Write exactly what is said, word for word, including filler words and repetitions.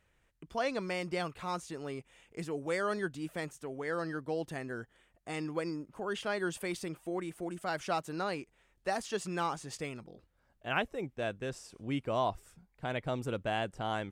playing a man down constantly is a wear on your defense, it's a wear on your goaltender. And when Corey Schneider is facing forty, forty-five shots a night, that's just not sustainable. And I think that this week off kind of comes at a bad time